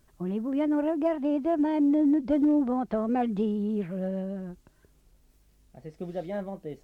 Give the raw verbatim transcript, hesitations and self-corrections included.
Voulez-vous bien nous regarder de même, de nous entendre mal dire. Ah, c'est ce que vous aviez inventé, ça.